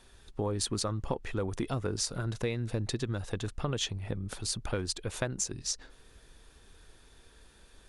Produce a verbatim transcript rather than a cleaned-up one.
Boys was unpopular with the others, and they invented a method of punishing him for supposed offences.